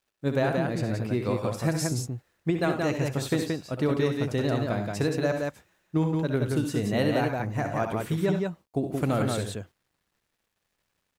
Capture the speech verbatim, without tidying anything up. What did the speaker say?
med verden, Alexander Kirkegaard Holst Hansen. Mit navn er Kasper Svendt, og det var det for denne omgang Talentlab. Nu er det tid til natteværken her på Radio fire. God fornøjelse.